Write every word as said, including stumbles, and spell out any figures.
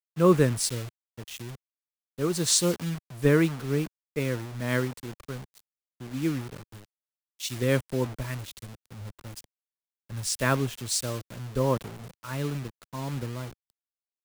Know then, sir, said she, there was a certain very great fairy married to a prince who wearied of her. She therefore banished him from her presence, and established herself and daughter in the island of calm delight.